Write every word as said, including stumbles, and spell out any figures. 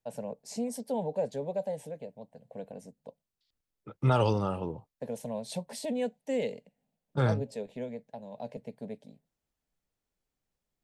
あ、その、新卒も僕はジョブ型にすべきだと思ってるの、これからずっと。なるほど、なるほど。だからその、職種によって、間うん。口を広げ、あの、開けていくべき。